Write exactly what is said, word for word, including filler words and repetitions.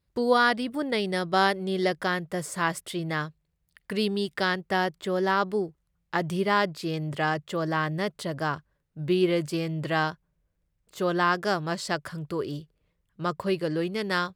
ꯄꯨꯋꯥꯔꯤꯕꯨ ꯅꯩꯅꯕ ꯅꯤꯂꯀꯥꯟꯇ ꯁꯥꯁꯇ꯭ꯔꯤꯅ ꯀ꯭ꯔꯤꯃꯤꯀꯥꯟꯇ ꯆꯣꯂꯕꯨ ꯑꯙꯤꯔꯥꯖꯦꯟꯗ꯭ꯔ ꯆꯣꯂ ꯅꯠꯇ꯭ꯔꯒ ꯕꯤꯔꯔꯖꯦꯟꯗ꯭ꯔ ꯆꯣꯂꯒ ꯃꯁꯛ ꯈꯪꯗꯣꯛꯏ, ꯃꯈꯣꯏꯒ ꯂꯣꯏꯅꯅ